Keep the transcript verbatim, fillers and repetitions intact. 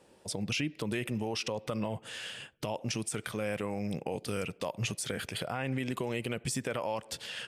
also unterschreibt und irgendwo steht dann noch Datenschutzerklärung oder datenschutzrechtliche Einwilligung, irgendetwas in dieser Art,